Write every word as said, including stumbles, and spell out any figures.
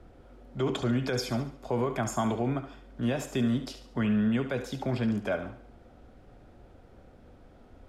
D'autres mutations provoquent un syndrome myasthénique ou une myopathie congénitale.